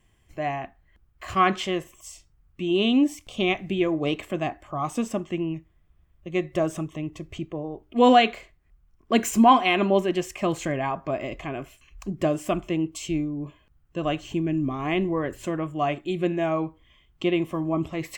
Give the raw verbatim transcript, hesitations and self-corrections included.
that conscious beings can't be awake for that process. Something, like, it does something to people. Well, like, like small animals, it just kills straight out, but it kind of does something to the, like, human mind where it's sort of like, even though getting from one place